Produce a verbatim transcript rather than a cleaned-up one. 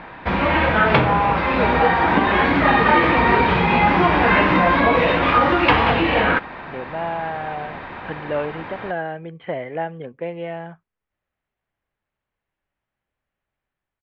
Nếu mà thuận lợi thì chắc là mình sẽ làm những cái